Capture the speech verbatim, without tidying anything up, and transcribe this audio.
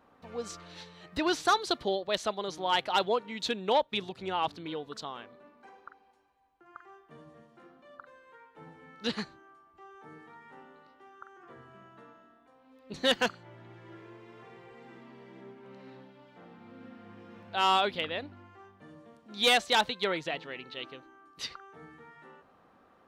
was... There was some support where someone was like, I want you to not be looking after me all the time. uh, okay then. Yes, yeah, I think you're exaggerating, Jacob.